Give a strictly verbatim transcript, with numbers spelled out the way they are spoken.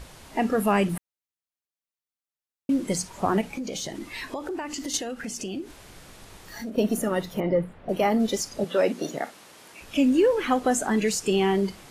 and provide this chronic condition. Welcome back to the show, Christine. Thank you so much, Candace. Again, just a joy to be here. Can you help us understand